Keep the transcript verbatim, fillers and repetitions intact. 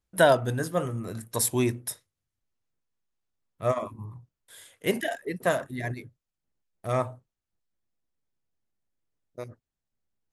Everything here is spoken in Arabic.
انت بالنسبة للتصويت. اه. انت انت يعني. اه. آه.